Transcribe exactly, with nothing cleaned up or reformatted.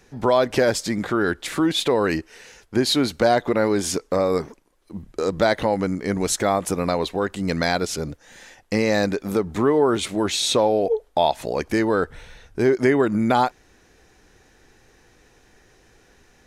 broadcasting career. True story. This was back when I was uh, back home in, in Wisconsin, and I was working in Madison, and the Brewers were so awful. Like they were, they, they were not